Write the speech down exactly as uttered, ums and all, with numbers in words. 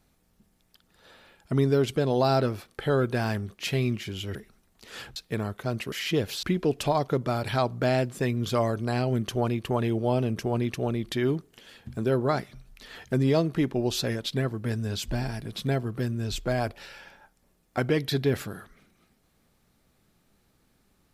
I mean, there's been a lot of paradigm changes in our country, shifts. People talk about how bad things are now in twenty twenty-one and twenty twenty-two, and they're right. And the young people will say, it's never been this bad. It's never been this bad. I beg to differ.